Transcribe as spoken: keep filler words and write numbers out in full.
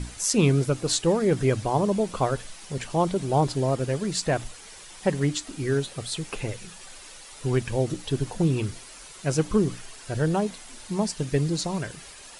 It seems that the story of the abominable cart, which haunted Launcelot at every step, had reached the ears of Sir Kay, who had told it to the Queen, as a proof that her knight must have been dishonored.